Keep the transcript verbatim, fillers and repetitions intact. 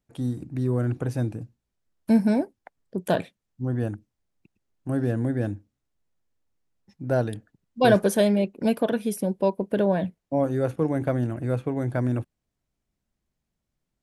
aquí vivo en el presente. Ujú, total. Muy bien, muy bien, muy bien. Dale. Bueno, Pues, pues ahí me, me corregiste un poco, pero bueno. oh, ibas por buen camino, ibas por buen camino.